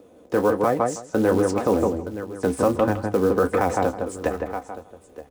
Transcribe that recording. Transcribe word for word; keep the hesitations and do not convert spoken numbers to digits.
There were fights and there was killing, and sometimes the river cast up its dead.